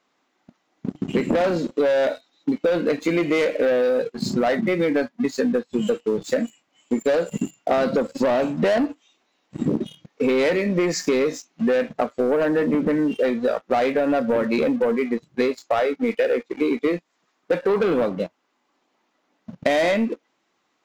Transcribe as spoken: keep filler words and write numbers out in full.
because uh, because actually they uh, slightly made misunderstood the question because uh, the work done here in this case that a four hundred newton is applied on a body and body displays five meter, actually it is the total work done. And